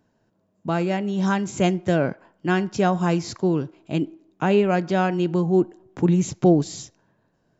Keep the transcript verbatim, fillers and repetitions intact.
Bayanihan Centre, Nan Chiau High School and Ayer Rajah Neighbourhood Police Post